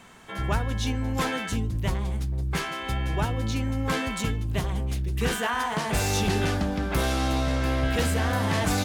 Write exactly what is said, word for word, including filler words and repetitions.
Why would you wanna do that? Why would you wanna do that? Because I asked you. Because I asked you.